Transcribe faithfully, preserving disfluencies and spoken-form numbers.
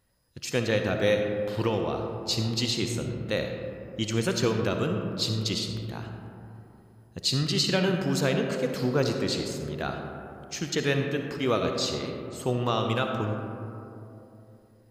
출연자의 답에 불어와 짐짓이 있었는데 이 중에서 정답은 짐짓입니다. 짐짓이라는 부사에는 크게 두 가지 뜻이 있습니다. 출제된 뜻풀이와 같이 속마음이나 본